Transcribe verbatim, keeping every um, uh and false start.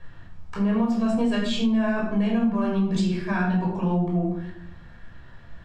Nemoc vlastně začíná nejenom bolením břicha nebo kloubu,